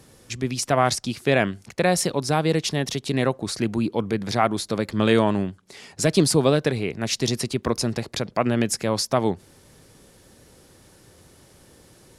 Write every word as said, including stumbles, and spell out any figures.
By výstavářských firem, které si od závěrečné třetiny roku slibují odbyt v řádu stovek milionů. Zatím jsou veletrhy na čtyřiceti procentech předpandemického stavu.